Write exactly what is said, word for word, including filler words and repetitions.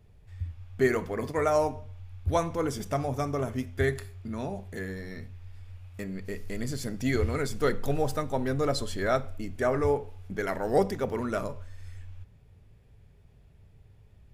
Pero por otro lado, ¿cuánto les estamos dando a las Big Tech, ¿no? Eh, en, en ese sentido, ¿no? En el sentido de cómo están cambiando la sociedad. Y te hablo de la robótica por un lado,